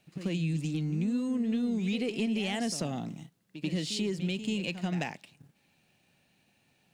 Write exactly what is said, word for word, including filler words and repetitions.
play you the new, new Rita Indiana song because she is making a comeback.